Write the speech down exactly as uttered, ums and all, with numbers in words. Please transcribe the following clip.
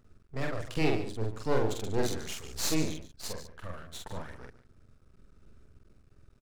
Mammoth Cave has been closed to visitors for the season, said Carnes quietly.